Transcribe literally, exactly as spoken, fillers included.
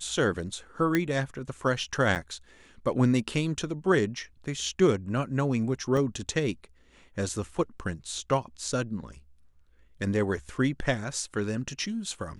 servants hurried after the fresh tracks, but when they came to the bridge, they stood, not knowing which road to take, as the footprints stopped suddenly, and there were three paths for them to choose from.